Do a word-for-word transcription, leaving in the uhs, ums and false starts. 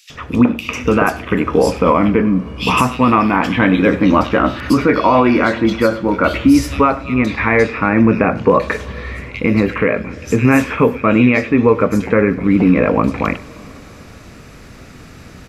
week, so that's pretty cool. So I've been hustling on that and trying to get everything locked down. Looks like Ollie actually just woke up. He slept the entire time with that book in his crib. Isn't that so funny? He actually woke up and started reading it at one point.